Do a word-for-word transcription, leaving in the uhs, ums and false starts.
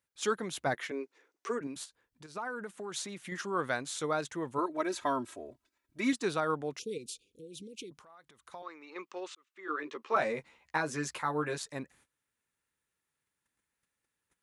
circumspection, prudence, desire to foresee future events so as to avert what is harmful. These desirable traits are as much a product of calling the impulse of fear into play as is cowardice and